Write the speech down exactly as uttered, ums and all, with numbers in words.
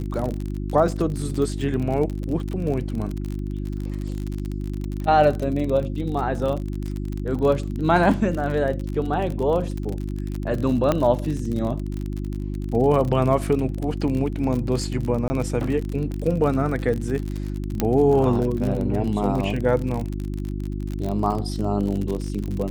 Quase todos os doces de limão eu curto muito, mano. Cara, eu também gosto demais, ó. Eu gosto, mas na, na verdade, o que eu mais gosto, pô, é de um banoffzinho, ó. Porra, banoff eu não curto muito, mano, doce de banana, sabia? Com, com banana, quer dizer, bolo, ah, cara, não, me amarro, não sou chegado, não. Me amarro, assim, lá num docinho com banana.